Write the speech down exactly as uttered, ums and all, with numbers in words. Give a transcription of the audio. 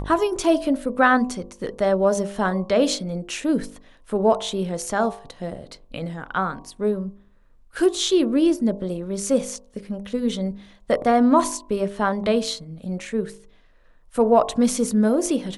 Having taken for granted that there was a foundation in truth for what she herself had heard in her aunt's room, could she reasonably resist the conclusion that there must be a foundation in truth for what Missus Mosey had